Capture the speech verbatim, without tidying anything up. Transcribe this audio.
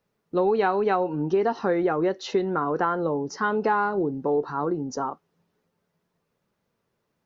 老友又唔記得去又一村牡丹路參加緩步跑練習